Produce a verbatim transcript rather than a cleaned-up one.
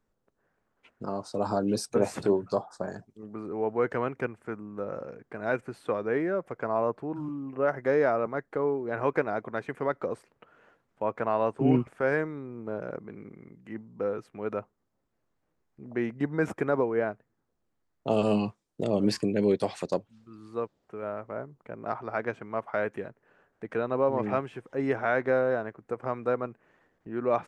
اه بصراحة المسك بس ريحته تحفة يعني. بز- وابويا كمان كان في ال... كان قاعد في السعودية، فكان على طول رايح جاي على مكة و... يعني هو كان كنا عايشين في مكة اصلا، فكان على طول مم. فاهم. آه، بنجيب آه، اسمه ايه ده، بيجيب مسك نبوي يعني. اه لا، هو المسك النبوي تحفة طبعا. بالظبط بقى، فاهم، كان احلى حاجه اشمها في حياتي يعني. لكن انا بقى ما مم. افهمش في اي حاجه يعني، كنت افهم دايما يقولوا